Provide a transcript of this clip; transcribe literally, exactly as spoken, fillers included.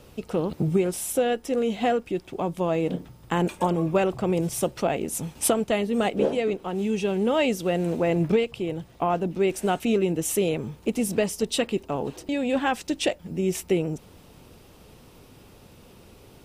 will certainly help you to avoid an unwelcoming surprise. Sometimes we might be hearing unusual noise when, when braking, or the brakes not feeling the same. It is best to check it out. You, you have to check these things.